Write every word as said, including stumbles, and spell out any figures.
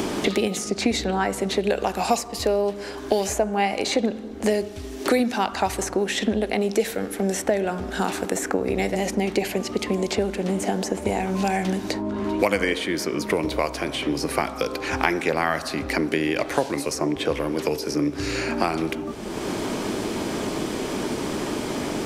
should be institutionalised and should look like a hospital or somewhere. It shouldn't, the Green Park half the school shouldn't look any different from the Stowlawn half of the school. You know, there's no difference between the children in terms of their environment. One of the issues that was drawn to our attention was the fact that angularity can be a problem for some children with autism, and